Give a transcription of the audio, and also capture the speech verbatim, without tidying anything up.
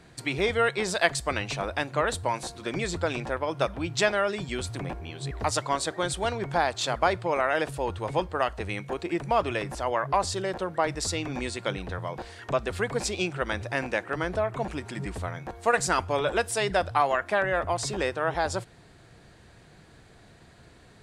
Its behavior is exponential and corresponds to the musical interval that we generally use to make music. As a consequence, when we patch a bipolar L F O to a volt-productive input, it modulates our oscillator by the same musical interval, but the frequency increment and decrement are completely different. For example, let's say that our carrier oscillator has a